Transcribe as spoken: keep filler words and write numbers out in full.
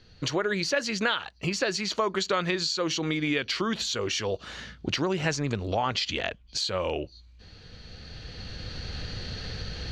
On Twitter, he says he's not. He says he's focused on his social media, Truth Social, which really hasn't even launched yet. So